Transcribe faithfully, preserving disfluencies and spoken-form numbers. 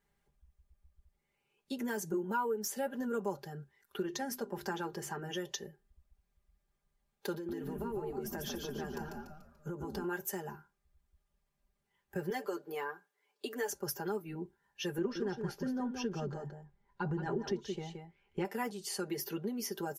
Ignaz był małym, srebrnym robotem, który często powtarzał te same rzeczy. To denerwowało jego starszego brata, robota Marcela. Pewnego dnia Ignaz postanowił, że wyruszy na pustynną przygodę, aby nauczyć się, jak radzić sobie z trudnymi sytuacjami